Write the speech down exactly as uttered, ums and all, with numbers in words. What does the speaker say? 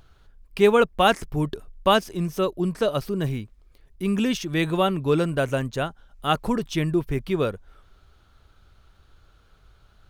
केवळ पाच फूट पाच इंच उंच असूनही इंग्लिश वेगवान गोलंदाजांच्या आखूड चेंडूफेकीवर